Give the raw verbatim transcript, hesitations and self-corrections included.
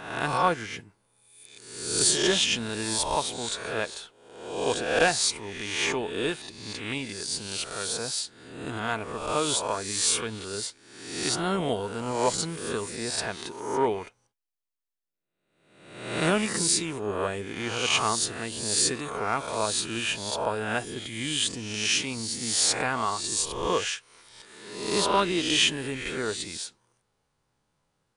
and hydrogen. The suggestion that it is possible to collect what at best will be short-lived intermediates in this process, in the manner proposed by these swindlers, is no more than a rotten, filthy attempt at fraud. The only conceivable way that you have a chance of making acidic or alkali solutions by the method used in the machines these scam artists push is by the addition of impurities.